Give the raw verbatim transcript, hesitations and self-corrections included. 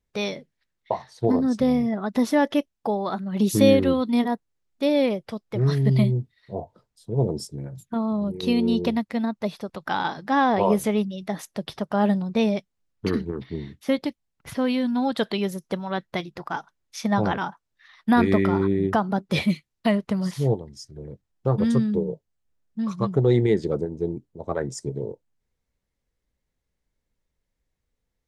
て、あ、そうななんですね。ので、私は結構、あの、リセールをうん。狙って取ってうますね。ん。あ、そうなんですね。そう、急に行けええ、なくなった人とかがはい。譲りに出す時とかあるので、うん、うん、うん。そういうと、そういうのをちょっと譲ってもらったりとかしながはら、い。なんとかええ、頑張って通ってます。そうなんですね。なんかちょっうん。とうんうん。価格のイメージが全然わからないんですけど、